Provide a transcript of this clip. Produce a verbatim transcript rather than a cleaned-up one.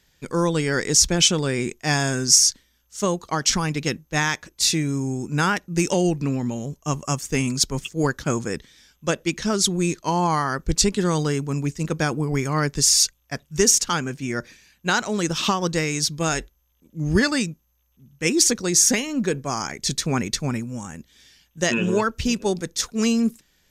earlier, especially as folk are trying to get back to not the old normal of, of things before COVID, but because we are, particularly when we think about where we are at this at this time of year, not only the holidays, but really basically saying goodbye to twenty twenty-one, that mm-hmm. more people between